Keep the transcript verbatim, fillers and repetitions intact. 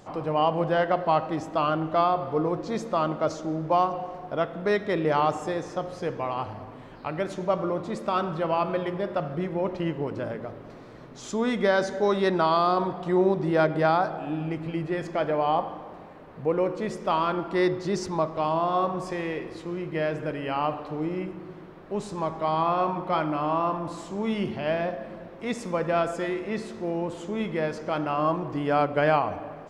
तो जवाब हो जाएगा पाकिस्तान का बलूचिस्तान का सूबा रकबे के लिहाज से सबसे बड़ा है। अगर सूबा बलूचिस्तान जवाब में लिख दें तब भी वो ठीक हो जाएगा। सुई गैस को ये नाम क्यों दिया गया, लिख लीजिए इसका जवाब। बलूचिस्तान के जिस मकाम से सुई गैस दरियाफ्त हुई उस मकाम का नाम सुई है, इस वजह से इसको सुई गैस का नाम दिया गया।